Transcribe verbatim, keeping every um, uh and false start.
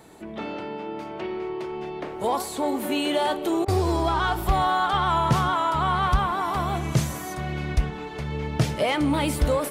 Posso ouvir a tua voz, é mais doce